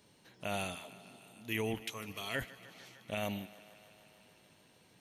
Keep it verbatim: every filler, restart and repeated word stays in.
uh, the Old Town Bar. Um,